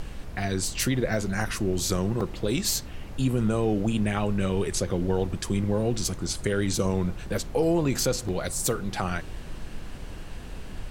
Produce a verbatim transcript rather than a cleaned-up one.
as treated as an actual zone or place, even though we now know it's like a world between worlds. It's like this fairy zone that's only accessible at certain times.